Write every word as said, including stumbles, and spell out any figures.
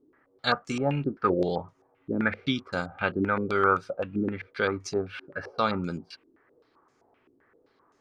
At the end of the war, Yamashita had a number of administrative assignments.